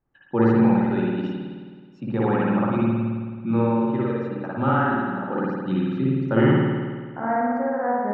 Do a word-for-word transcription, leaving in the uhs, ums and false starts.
por ese momento difícil. Así que bueno, Martín, no quiero que te sientas mal, nada por el estilo, ¿sí? ¿Está bien? Ay, muchas gracias.